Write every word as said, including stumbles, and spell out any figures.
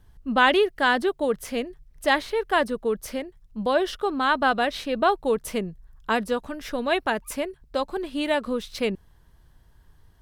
বাড়ির কাজও করছেন, চাষের কাজও করছেন, বয়স্ক মা বাবার সেবাও করছেন, আর যখন সময় পাচ্ছেন, তখন হীরা ঘষছেন।